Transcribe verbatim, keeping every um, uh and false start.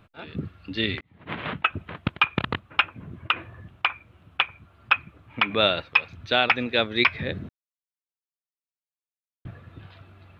जी बस बस चार दिन का ब्रेक है।